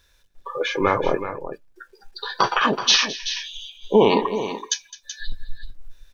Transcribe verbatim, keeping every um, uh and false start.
Push him out like, ouch. Mm.